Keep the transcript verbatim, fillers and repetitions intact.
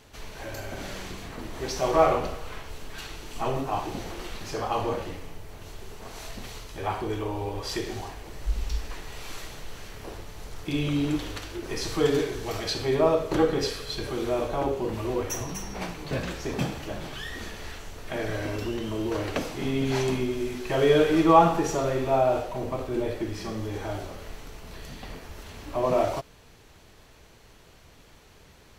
eh, restauraron a un ajo que se llama ajo aquí, el ajo de los siete mujeres. Y eso fue, bueno, eso fue llevado, creo que se fue llevado a cabo por Malloy, ¿no? Sí, claro. Eh, William Malloy. Y que había ido antes a la isla como parte de la expedición de Hayward. Ahora,